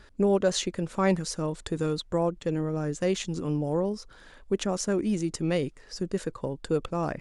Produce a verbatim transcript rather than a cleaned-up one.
nor does she confine herself to those broad generalizations on morals which are so easy to make, so difficult to apply.